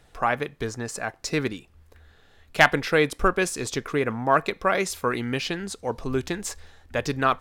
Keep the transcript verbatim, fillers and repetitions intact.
private business activity. Cap and trade's purpose is to create a market price for emissions or pollutants that did not